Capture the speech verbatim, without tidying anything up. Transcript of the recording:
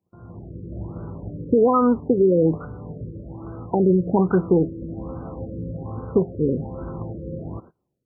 He warms the world and encompasses history.